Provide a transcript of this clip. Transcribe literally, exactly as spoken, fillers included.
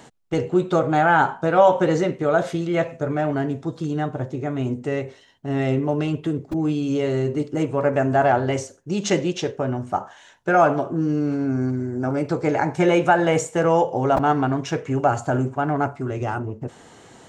per cui tornerà. Però, per esempio, la figlia, che per me è una nipotina, praticamente, eh, il momento in cui eh, de- lei vorrebbe andare all'estero, dice, dice e poi non fa. Però il, mo- mm, il momento che anche lei va all'estero o la mamma non c'è più, basta, lui qua non ha più legami.